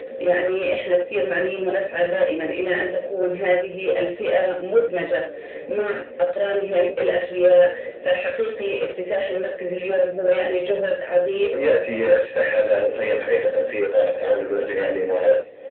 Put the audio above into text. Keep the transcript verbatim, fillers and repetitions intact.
يعني احنا كثير معنيين ونسعى دائما الى ان تكون هذه الفئه مدمجه مع اقرانها الاثرياء. فحقيقي افتتاح المركز اليوم هو يعني جهد عظيم ياتي يفتح هذا الطريق حقيقه في قاعه العمل يعني